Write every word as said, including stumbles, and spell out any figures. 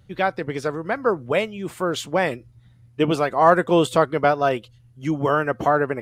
you got there, because I remember when you first went, there was like articles talking about like you weren't a part of an